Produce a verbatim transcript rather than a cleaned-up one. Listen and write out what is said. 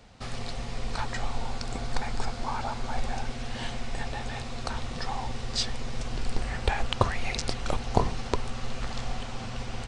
Control, click the bottom layer, and then hit Control G, and that creates a group.